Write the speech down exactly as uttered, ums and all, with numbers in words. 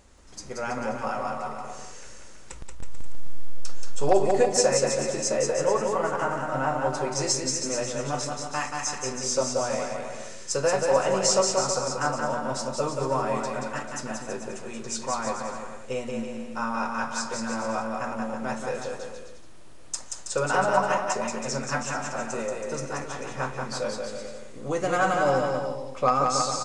particular animal hierarchy. So what we could say is we could say that in order for an, an animal to exist in simulation, it must act in some way. So therefore, any subclass of an animal must override an act method which we describe in our, apps, in our animal method. So an animal acting is an abstract idea. It doesn't actually happen. So with an animal class,